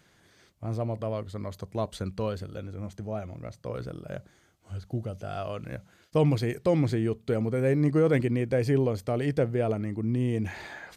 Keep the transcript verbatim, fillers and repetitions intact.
Vähän samalla tavalla, kun sä nostat lapsen toiselle, niin se nosti vaimon kanssa toiselle. Ja että kuka tää on. Ja tommosia, tommosia juttuja, mutta ei, niin kuin jotenkin niitä ei silloin, sitä oli itse vielä niin, kuin niin